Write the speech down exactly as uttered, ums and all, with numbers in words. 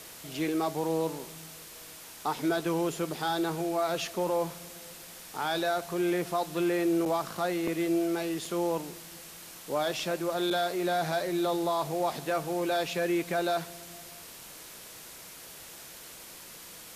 المبرور، أحمده سبحانه وأشكره على كل فضل وخير ميسور، وأشهد أن لا إله إلا الله وحده لا شريك له